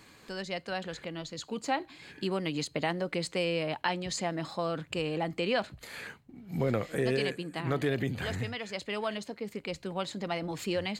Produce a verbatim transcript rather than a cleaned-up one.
todos y a todas los que nos escuchan y bueno, y esperando que este año sea mejor que el anterior. Bueno, no eh, tiene pinta. No tiene pinta. Los primeros días, pero bueno, esto quiere decir que esto igual es un tema de emociones